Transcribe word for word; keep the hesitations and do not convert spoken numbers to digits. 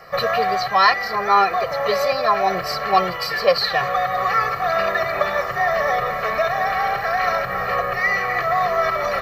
Took you this way because I know it gets busy and I wanted, wanted to test you.